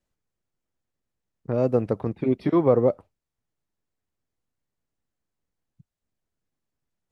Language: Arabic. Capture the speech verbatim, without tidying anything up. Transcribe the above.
اه ده انت كنت يوتيوبر بقى.